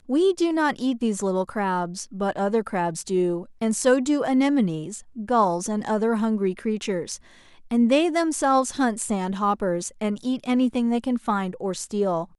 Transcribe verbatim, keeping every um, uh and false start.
We do not eat these little crabs, but other crabs do, and so do anemones, gulls, and other hungry creatures. And they themselves hunt sandhoppers and eat anything they can find or steal.